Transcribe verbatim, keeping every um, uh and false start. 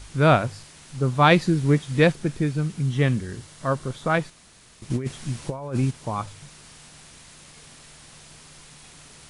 Thus, the vices which despotism engenders are precisely which equality fosters.